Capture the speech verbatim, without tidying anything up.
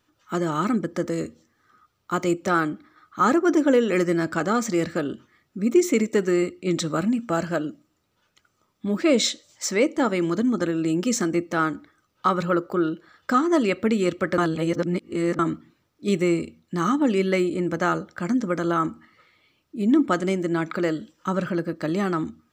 அது ஆரம்பித்தது. அதைத்தான் அறுபதுகளில் எழுதின கதாசிரியர்கள் விதி சிரித்தது என்று வர்ணிப்பார்கள். முகேஷ் ஸ்வேதாவை முதன் முதலில் எங்கே சந்தித்தான்? அவர்களுக்குள் காதல் எப்படி ஏற்பட்டது? இது நாவல் இல்லை என்பதால் கடந்து விடலாம். இன்னும் பதினைந்து நாட்களில் அவர்களுக்கு கல்யாணம்.